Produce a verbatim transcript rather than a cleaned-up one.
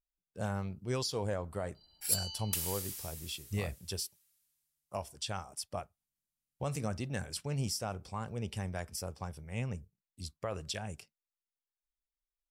um, we all saw how great uh, Tom Trbojevic played this year. Yeah. Like, just off the charts. But one thing I did notice, when he started playing, when he came back and started playing for Manly, his brother Jake,